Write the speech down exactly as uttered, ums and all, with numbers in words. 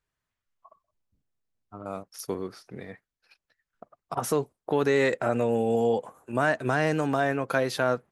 あー、そうですね。あそこで、あのー前、前の前の会社